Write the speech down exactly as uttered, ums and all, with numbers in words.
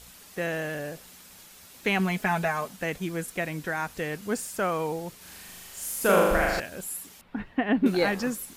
the family found out that he was getting drafted was so, so yeah. precious. And yeah. I just,